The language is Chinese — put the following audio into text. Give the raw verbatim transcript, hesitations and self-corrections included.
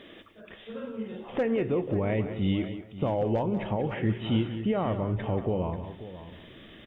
塞涅德古埃及，早王朝时期第二王朝国王。